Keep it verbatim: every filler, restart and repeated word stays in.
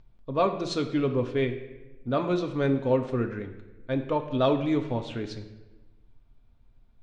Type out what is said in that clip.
About the circular buffet, numbers of men called for a drink and talked loudly of horse racing.